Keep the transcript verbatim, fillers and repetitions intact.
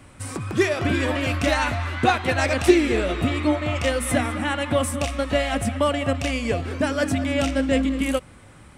비오니까 밖에 나갔지요. 피곤이 일상 하는 것은 없는데 아직 머리는 미어 달라진 게 없는데 긴 길어